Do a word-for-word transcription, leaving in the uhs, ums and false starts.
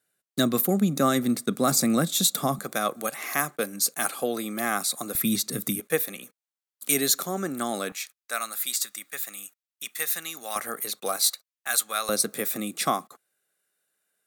Now, before we dive into the blessing, let's just talk about what happens at Holy Mass on the Feast of the Epiphany. It is common knowledge that on the Feast of the Epiphany, Epiphany water is blessed, as well as Epiphany chalk.